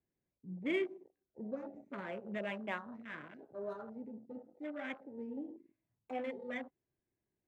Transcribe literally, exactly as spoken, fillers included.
This website that I now have allows you to book directly, and it lets